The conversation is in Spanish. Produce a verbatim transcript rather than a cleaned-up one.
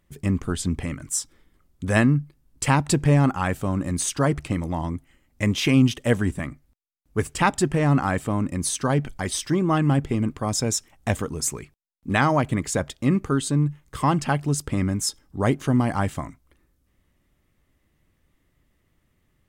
in-person payments. Then, Tap to Pay on iPhone and Stripe came along and changed everything. With Tap to Pay on iPhone and Stripe, I streamlined my payment process effortlessly. Now I can accept in-person, contactless payments right from my iPhone.